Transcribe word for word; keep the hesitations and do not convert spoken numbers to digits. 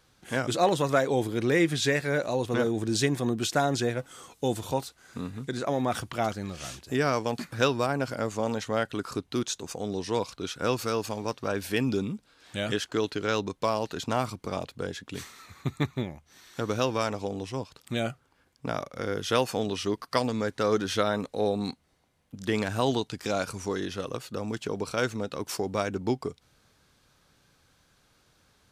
Ja. Dus alles wat wij over het leven zeggen, alles wat ja. wij over de zin van het bestaan zeggen, over God, mm-hmm. het is allemaal maar gepraat in de ruimte. Ja, want heel weinig ervan is werkelijk getoetst of onderzocht. Dus heel veel van wat wij vinden ja. is cultureel bepaald, is nagepraat basically. We hebben heel weinig onderzocht. Ja. Nou, uh, zelfonderzoek kan een methode zijn om dingen helder te krijgen voor jezelf. Dan moet je op een gegeven moment ook voorbij de boeken.